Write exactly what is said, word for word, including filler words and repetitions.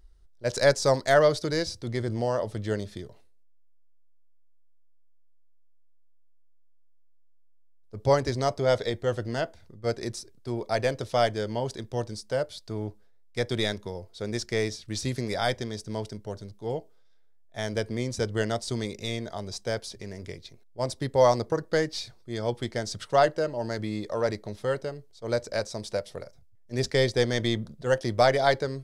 Let's add some arrows to this to give it more of a journey feel. The point is not to have a perfect map, but it's to identify the most important steps to get to the end goal. So in this case, receiving the item is the most important goal. And that means that we're not zooming in on the steps in engaging. Once people are on the product page, we hope we can subscribe them or maybe already convert them. So let's add some steps for that. In this case, they maybe directly buy the item,